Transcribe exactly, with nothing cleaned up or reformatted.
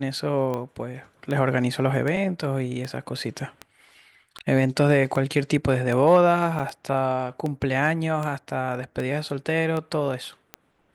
En eso, pues, les organizo los eventos y esas cositas. Eventos de cualquier tipo, desde bodas hasta cumpleaños, hasta despedidas de soltero, todo eso.